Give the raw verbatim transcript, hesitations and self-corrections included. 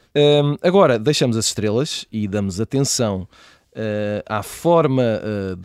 Um, agora, deixamos as estrelas e damos atenção uh, à forma uh,